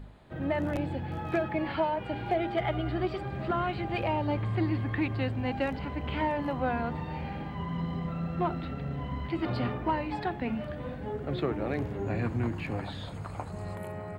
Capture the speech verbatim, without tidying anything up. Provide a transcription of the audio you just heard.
Memories, of broken hearts, of fairy tale endings where they just fly through the air like silly little creatures and they don't have a care in the world. What? What is it, Jack? Why are you stopping? I'm sorry, darling. I have no choice.